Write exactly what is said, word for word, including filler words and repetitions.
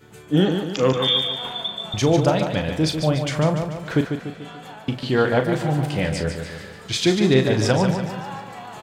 Mm. Oh. Joel Dykman. At this point, Trump could cure every form of cancer, distribute it at his own